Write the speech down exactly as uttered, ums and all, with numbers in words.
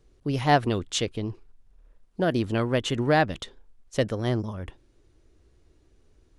"We have no chicken, not even a wretched rabbit," said the landlord.